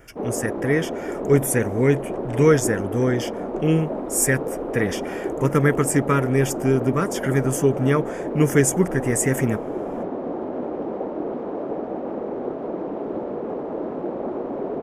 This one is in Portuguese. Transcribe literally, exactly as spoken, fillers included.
um sete três, oito zero oito, dois zero dois, um sete três. Pode também participar neste debate, escrevendo a sua opinião no Facebook da T S F e na